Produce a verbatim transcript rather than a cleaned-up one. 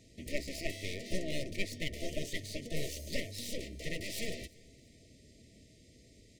diecisiete, una orquesta con los éxitos de su televisión.